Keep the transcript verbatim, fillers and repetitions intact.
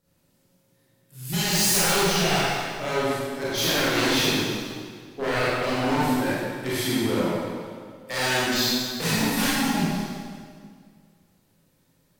the soundtrack of a generation, or a movement, if you will. And